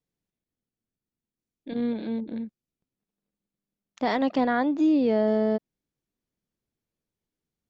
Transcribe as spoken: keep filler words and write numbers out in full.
إمم، إمم، إمم. لأ أنا كان عندي